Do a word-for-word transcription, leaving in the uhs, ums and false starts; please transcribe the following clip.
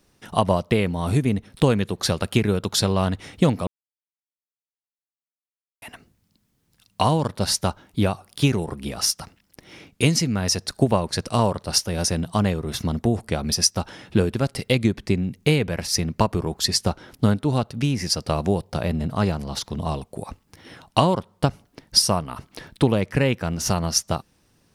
Avaa teemaa hyvin toimitukselta kirjoituksellaan, jonka aortasta ja kirurgiasta. Ensimmäiset kuvaukset aortasta ja sen aneurysman puhkeamisesta löytyvät Egyptin Ebersin papyruksista noin tuhatviisisataa vuotta ennen ajanlaskun alkua. Aortta, sana, tulee kreikan sanasta